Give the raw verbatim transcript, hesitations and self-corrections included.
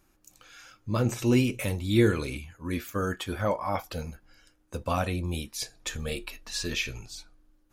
Monthly and yearly refer to how often the body meets to make decisions.